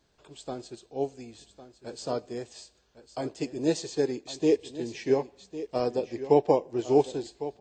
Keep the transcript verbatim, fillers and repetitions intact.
circumstances of these uh, sad deaths and take the necessary steps to ensure uh, that the proper resources